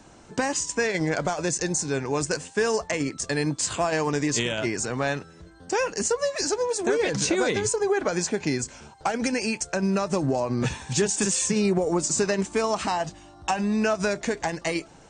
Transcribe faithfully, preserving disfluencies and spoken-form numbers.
Best thing about this incident was that Phil ate an entire one of these yeah. cookies and went, Don't, something, something was They're weird. About, there was something weird about these cookies. I'm going to eat another one just to see what was... So then Phil had another cook and ate